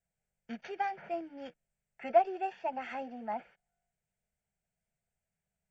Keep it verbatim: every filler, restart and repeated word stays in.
いちばん線に下り列車が入ります。